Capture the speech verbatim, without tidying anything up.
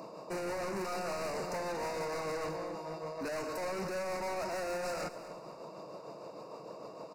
وما طغى لقد رأى